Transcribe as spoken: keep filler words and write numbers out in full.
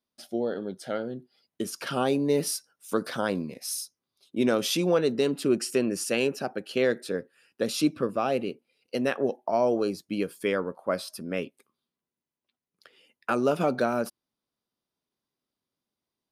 for in return is kindness for kindness. You know, she wanted them to extend the same type of character that she provided, and that will always be a fair request to make. I love how God